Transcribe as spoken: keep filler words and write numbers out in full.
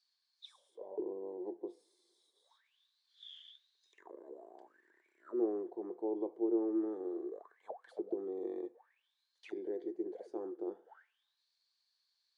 Så hoppas någon kommer kolla på dem. Hoppas att de är tillräckligt intressanta.